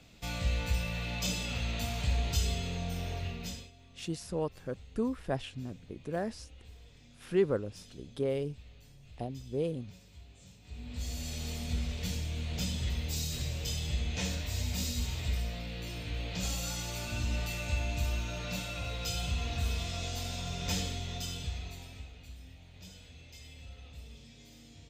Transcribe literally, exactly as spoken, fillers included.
She thought her too fashionably dressed, frivolously gay, and vain.